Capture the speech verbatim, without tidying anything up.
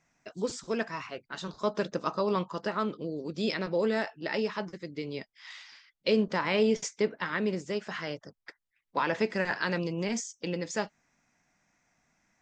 بص هقول لك على حاجه عشان خاطر تبقى قولا قاطعا، ودي انا بقولها لاي حد في الدنيا. انت عايز تبقى عامل ازاي في حياتك؟ وعلى فكره انا من الناس اللي نفسها